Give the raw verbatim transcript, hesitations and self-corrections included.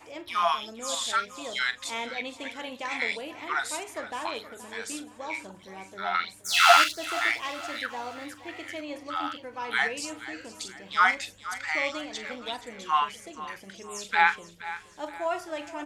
impact on the military field, and anything cutting down the weight and price of battle equipment would be welcome throughout the ranks. With specific additive developments, Picatinny is looking to provide radio frequency to helmets, clothing, and even weaponry for signals and communication. Of course, electronic